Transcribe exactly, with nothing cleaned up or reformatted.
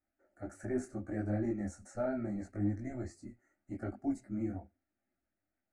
как средство преодоления социальной несправедливости и как путь к миру.